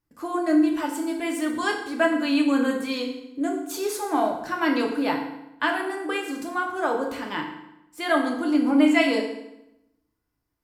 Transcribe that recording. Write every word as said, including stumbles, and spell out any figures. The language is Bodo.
खौ नोंनि फारसेनिफ्राय जोबोद बिबान गैयै मोनो दि नों थि समाव खामानियाव फैया आरो नों बै जथुमाफोरावबो थाङा, जेराव नोंखौ लिंहरनाय जायो।